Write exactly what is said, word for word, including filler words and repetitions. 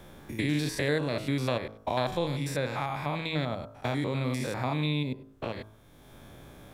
he just stared like he was like, oh, I told him, he said, how, how many, uh, have you, oh no, he said, how many, like,